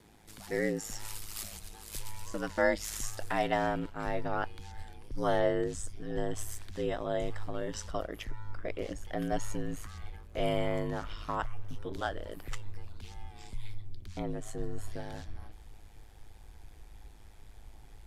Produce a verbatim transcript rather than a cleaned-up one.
So the first item I got was this, the L A Colors Color Craze, and this is in Hot Blooded. And this is the